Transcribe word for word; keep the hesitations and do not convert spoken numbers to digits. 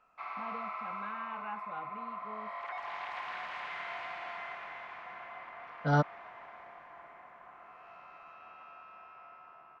varias chamarras o abrigos. Ah,